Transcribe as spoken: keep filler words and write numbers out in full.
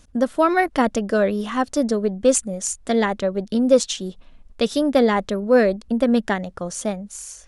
The former category have to do with business, the latter with industry, taking the latter word in the mechanical sense.